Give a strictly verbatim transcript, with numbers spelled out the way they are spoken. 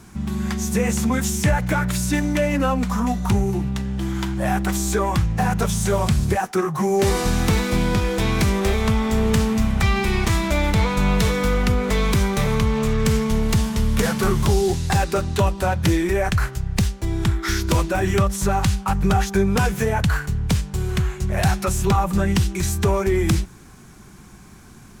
Здесь мы все как в семейном кругу. Это все, это все Петергоф. Петергоф — это тот оберег, что дается однажды навек. Это славной истории